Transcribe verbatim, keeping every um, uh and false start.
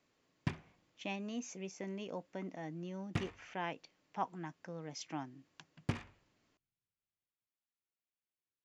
Janice recently opened a new Deep Fried Pork Knuckle restaurant.